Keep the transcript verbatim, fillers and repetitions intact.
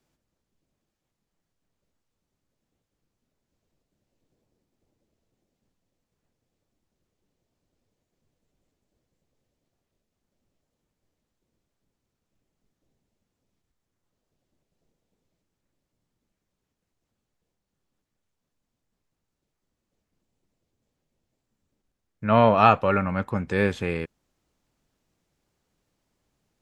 No, ah, Pablo, no me contés. eh,